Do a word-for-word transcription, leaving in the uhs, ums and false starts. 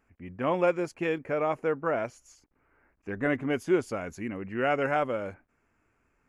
if you don't let this kid cut off their breasts, they're going to commit suicide. So, you know, would you rather have a